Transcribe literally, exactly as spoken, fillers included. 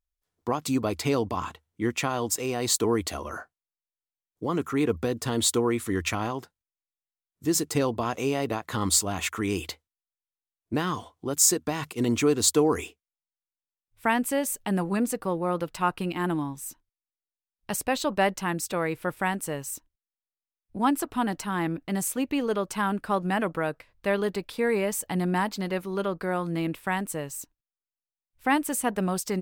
Brought to you by Talebot, your child's A I storyteller. Want to create a bedtime story for your child? Visit talebot A I dot com slash create. Now, let's sit back and enjoy the story. Francis and the Whimsical World of Talking Animals. A special bedtime story for Francis. Once upon a time, in a sleepy little town called Meadowbrook, there lived a curious and imaginative little girl named Frances. Frances had the most